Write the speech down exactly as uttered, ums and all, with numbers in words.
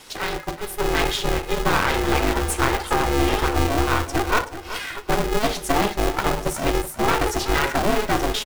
ein gewissen Menschen über einen längeren Zeitraum mehrere Monate hat und nicht so richtig auf das Wissen, dass sich nachher wieder so